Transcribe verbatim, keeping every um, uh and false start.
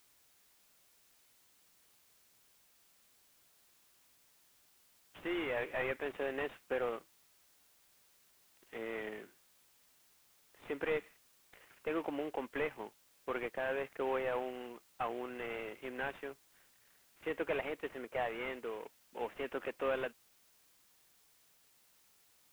Sí, había pensado en eso, pero eh, siempre tengo como un complejo, porque cada vez que voy a un a un eh, gimnasio, siento que la gente se me queda viendo, o siento que todas las